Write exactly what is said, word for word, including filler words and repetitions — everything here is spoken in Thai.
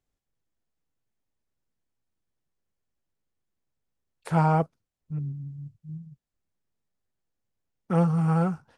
ครับอืมอ่าฮะ